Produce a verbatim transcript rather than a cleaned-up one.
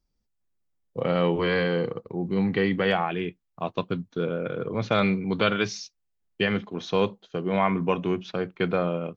و- و- وبيقوم جاي بايع عليه اعتقد، آه، مثلا مدرس بيعمل كورسات فبيقوم عامل برضه ويب سايت كده